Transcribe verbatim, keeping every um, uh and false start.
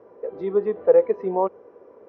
अजीब अजीब तरह के सीमाओं